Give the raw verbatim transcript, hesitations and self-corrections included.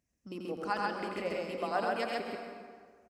ನಿಮ್ಮ ಮುಖ ನೋಡಿದ್ರೆ ನಿಮ್ಮ ಆರೋಗ್ಯ